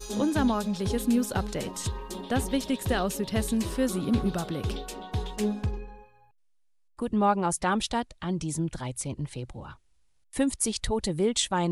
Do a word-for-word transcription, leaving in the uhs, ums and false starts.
Unser morgendliches News-Update. Das Wichtigste aus Südhessen für Sie im Überblick. Guten Morgen aus Darmstadt an diesem dreizehnten Februar. fünfzig tote Wildschweine